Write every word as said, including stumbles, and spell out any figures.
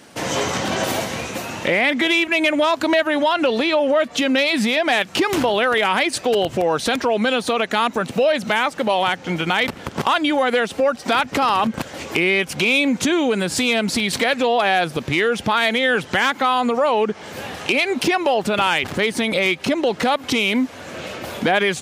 And good evening and welcome everyone to Leo Worth Gymnasium at Kimball Area High School for Central Minnesota Conference boys basketball action tonight on you are there sports dot com. It's game two in the C M C schedule as the Pierce Pioneers back on the road in Kimball tonight, facing a Kimball Cub team that is